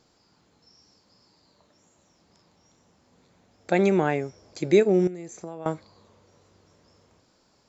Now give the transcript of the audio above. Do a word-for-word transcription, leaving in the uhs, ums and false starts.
понимаю тебе умные слова